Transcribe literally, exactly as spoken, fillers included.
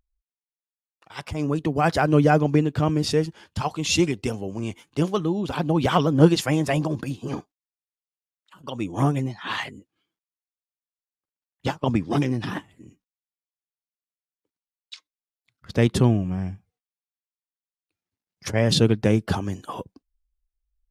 I can't wait to watch. I know y'all gonna be in the comment section talking shit if Denver win. Denver lose. I know y'all the Nuggets fans ain't gonna beat him. Y'all gonna be running and hiding. Y'all gonna be running and hiding. Stay tuned, man. Trash of the day coming up.